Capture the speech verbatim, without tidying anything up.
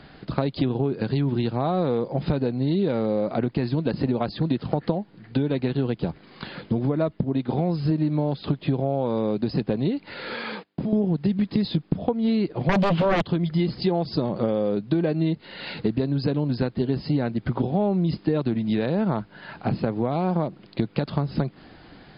Travail qui réouvrira euh, en fin d'année euh, à l'occasion de la célébration des trente ans de la Galerie Eureka. Donc voilà pour les grands éléments structurants euh, de cette année. Pour débuter ce premier rendez-vous entre midi et science euh, de l'année, eh bien nous allons nous intéresser à un des plus grands mystères de l'univers, à savoir que quatre-vingt-cinq